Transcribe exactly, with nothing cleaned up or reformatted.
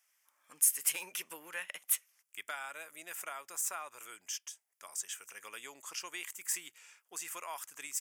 und es dorthin geboren hat. Gebären, wie eine Frau das selber wünscht. Das war für Regula Junker schon wichtig, als sie vor achtunddreissig